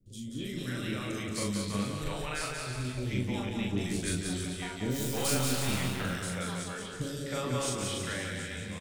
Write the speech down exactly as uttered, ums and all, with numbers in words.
You really ought to be focused on going out to people who need to do business with you, going out to see your current customers, come up with strangers.